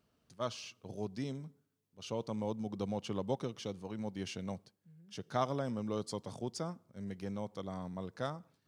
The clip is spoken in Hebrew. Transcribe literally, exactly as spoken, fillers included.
דבש רודים בשעות המאוד מוקדמות של הבוקר, כשהדברים עוד ישנות. כשקר להם, הן לא יוצאות החוצה, הן מגנות על המלכה,